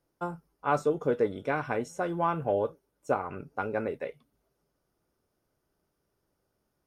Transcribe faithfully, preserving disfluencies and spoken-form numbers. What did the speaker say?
阿嫂佢哋而家喺西灣河站等緊你哋